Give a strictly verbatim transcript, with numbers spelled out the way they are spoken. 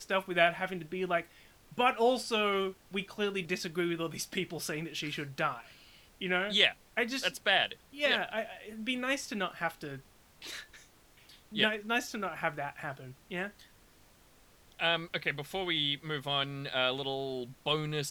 stuff without having to be like, but also we clearly disagree with all these people saying that she should die. You know? Yeah. I just that's bad. Yeah, yeah. I, it'd be nice to not have to. yeah. N- nice to not have that happen. Yeah. Um. Okay. Before we move on, a little bonus